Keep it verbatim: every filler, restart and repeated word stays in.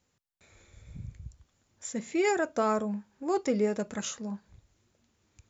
софия ротару вот и лето прошло